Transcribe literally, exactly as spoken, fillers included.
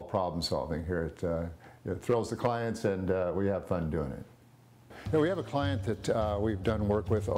problem solving here. It, uh, it thrills the clients, and uh, we have fun doing it. Now, we have a client that uh, we've done work with